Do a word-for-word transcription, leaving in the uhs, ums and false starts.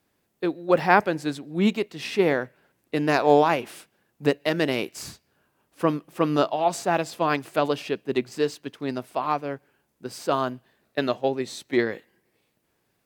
it, what happens is we get to share in that life that emanates from, from the all-satisfying fellowship that exists between the Father, the Son, and the Holy Spirit.